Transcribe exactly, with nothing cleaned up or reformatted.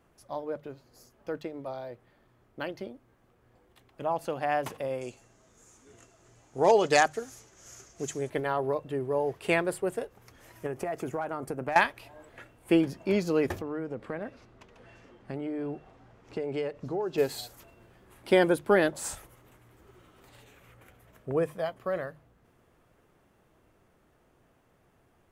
all the way up to thirteen by nineteen. It also has a roll adapter, which we can now ro do roll canvas with it. It attaches right onto the back, feeds easily through the printer, and you can get gorgeous canvas prints with that printer.